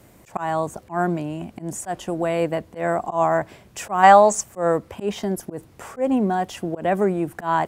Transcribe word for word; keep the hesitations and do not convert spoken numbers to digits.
Trials Army in such a way that there are trials for patients with pretty much whatever you've got